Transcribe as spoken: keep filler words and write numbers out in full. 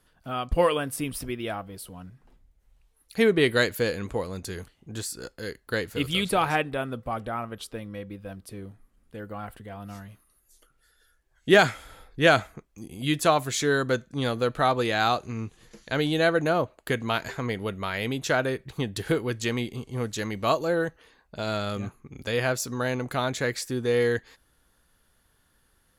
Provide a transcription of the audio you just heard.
Uh, Portland seems to be the obvious one. He would be a great fit in Portland too. Just a, a great fit. If Utah hadn't done the Bogdanovich thing, maybe them too. They were going after Gallinari. Yeah, yeah, Utah for sure. But you know they're probably out, and I mean you never know. Could my I mean would Miami try to you know, do it with Jimmy? You know Jimmy Butler. Um, yeah. They have some random contracts through there.